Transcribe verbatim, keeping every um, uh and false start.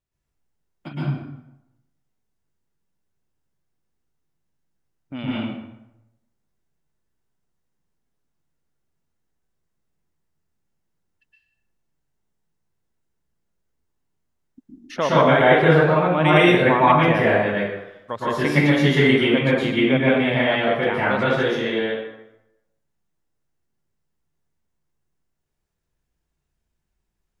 हम्म। Sure, मैं guide कर सकता हूँ। तुम्हारी रिक्वायरमेंट क्या है? लाइक प्रोसेसिंग अच्छी चाहिए, गेमिंग अच्छी गेमिंग करनी है, या फिर कैमरा सही चाहिए?